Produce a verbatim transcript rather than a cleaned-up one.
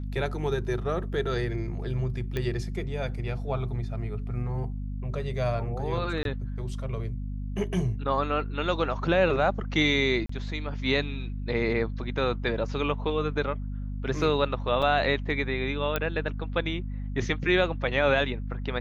que era como de terror, pero en el multiplayer. Ese quería, quería jugarlo con mis amigos, pero no, nunca llegué a, nunca llegué a Uy, buscar- a buscarlo bien. no, no, no lo conozco la verdad porque yo soy más bien eh, un poquito temeroso con los juegos de terror. Por Mm. eso cuando jugaba este que te digo ahora, el Lethal Company, yo siempre iba acompañado de alguien, porque